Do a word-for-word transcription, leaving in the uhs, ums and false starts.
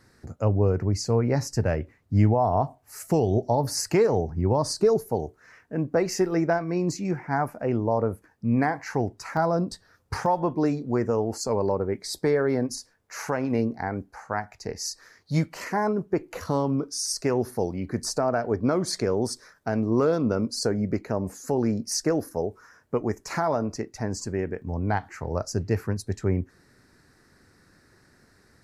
A word we saw yesterday. You are full of skill. You are skillful. And basically that means you have a lot of natural talent, probably with also a lot of experience, training and practice. You can become skillful. You could start out with no skills and learn them so you become fully skillful. But with talent, it tends to be a bit more natural. That's the difference between